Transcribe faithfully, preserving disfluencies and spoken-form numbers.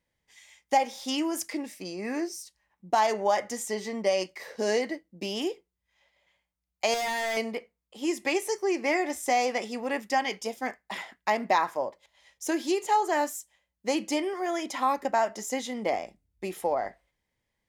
that he was confused by what Decision Day could be. And he's basically there to say that he would have done it different. I'm baffled. So he tells us they didn't really talk about Decision Day before.